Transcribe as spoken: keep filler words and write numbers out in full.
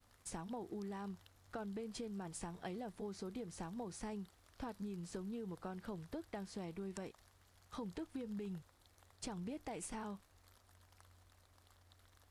sáng màu u lam, còn bên trên màn sáng ấy là vô số điểm sáng màu xanh, thoạt nhìn giống như một con khổng tước đang xòe đuôi vậy. Khổng tước Viêm Bình. Chẳng biết tại sao